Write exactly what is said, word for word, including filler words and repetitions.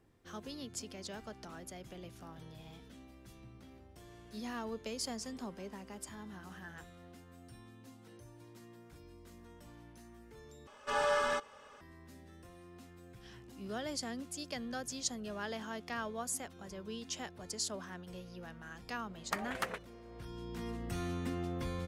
後邊亦設計咗一個袋仔俾你放嘢。以下會俾上身圖俾大家參考下。如果你想知更多資訊嘅話，你可以加我 WhatsApp 或者 WeChat 或者掃下面嘅二維碼加我微信啦。